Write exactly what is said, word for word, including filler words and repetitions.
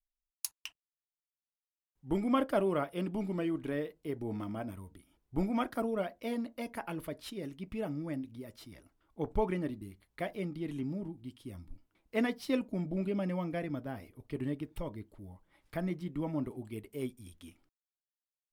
Bungu mar Karura en bungu mayudre e boma ma Nairobi. Bungu mar Karura en eka aluf achiel gi piero ang'wen gi achiel. Opogre nyadidek ka en dier Limuru gi Kiambu. En achiel kuom bunge mane Wangari Maathai okedone gi thoge kuo kane ji dwa mondo oged ei igi.